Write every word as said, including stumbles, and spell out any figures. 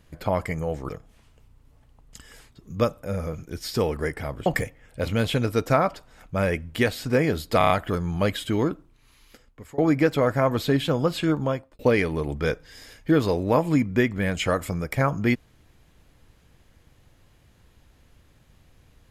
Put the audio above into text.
talking over it. But uh, it's still a great conversation. Okay, as mentioned at the top, my guest today is Doctor Mike Stewart. Before we get to our conversation, let's hear Mike play a little bit. Here's a lovely big band chart from the Count Basie.